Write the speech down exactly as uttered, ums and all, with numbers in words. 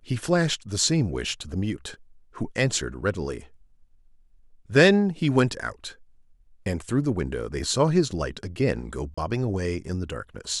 He flashed the same wish to the mute, who answered readily. Then he went out, and through the window they saw his light again go bobbing away in the darkness.